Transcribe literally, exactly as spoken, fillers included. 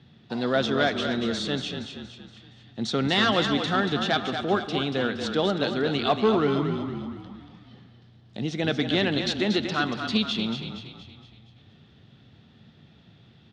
and the resurrection and the ascension. And so now as we turn to chapter fourteen, they're still in the, they're in the upper room, and he's going to begin an extended time of teaching.